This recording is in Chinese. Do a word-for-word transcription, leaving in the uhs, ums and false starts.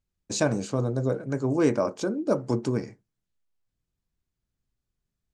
像你说的那个那个味道真的不对。